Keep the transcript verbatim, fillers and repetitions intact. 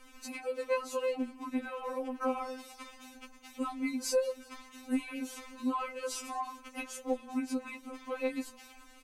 Take out the gasoline, put in our own car. That being said, these minus strong X one reason for praise.